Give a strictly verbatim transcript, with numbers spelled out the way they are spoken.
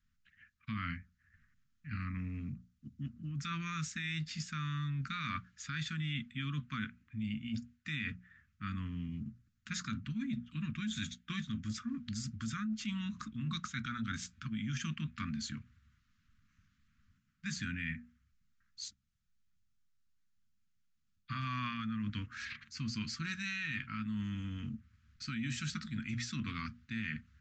はい。あの、お小沢誠一さんが最初にヨーロッパに行って、あの、確かドイツ、ドイツで、ドイツのブザン、ブザンチン音楽祭かなんかです。多分優勝取ったんですよ。ですよね。ああ、なるほど。そうそう。それで、あの、そう優勝した時のエピソードがあって、